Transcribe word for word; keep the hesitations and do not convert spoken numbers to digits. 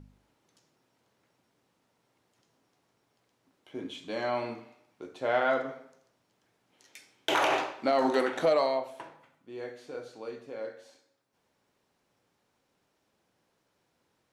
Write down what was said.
Pinch down the tab. Now we're going to cut off the excess latex.